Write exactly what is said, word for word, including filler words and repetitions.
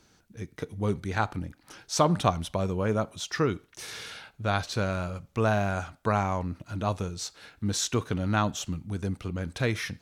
It won't be happening. Sometimes, by the way, that was true, that uh, Blair, Brown and others mistook an announcement with implementation.